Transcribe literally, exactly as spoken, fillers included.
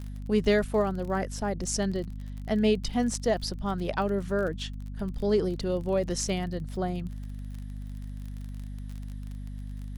We therefore on the right side descended, and made ten steps upon the outer verge, completely to avoid the sand and flame.